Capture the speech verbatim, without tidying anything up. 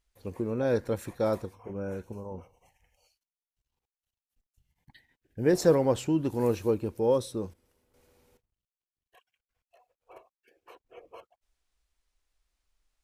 tranquillo, non è trafficato come, come Roma. Invece a Roma Sud conosci qualche posto?